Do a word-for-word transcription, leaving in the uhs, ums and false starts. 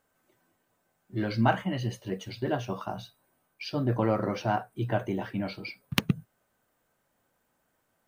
Los márgenes estrechos de las hojas son de color rosa y cartilaginosos.